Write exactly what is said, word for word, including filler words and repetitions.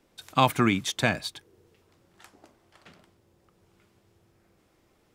after each test.